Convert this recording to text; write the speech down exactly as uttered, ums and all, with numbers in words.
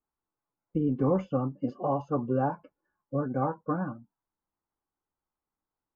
The dorsum is also black or dark brown.